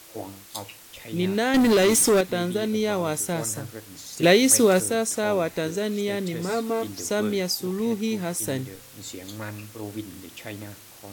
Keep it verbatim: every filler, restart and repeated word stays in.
Ni nani rais wa Tanzania wa sasa? Rais wa sasa wa Tanzania ni Mama Samia Suluhu Hassan.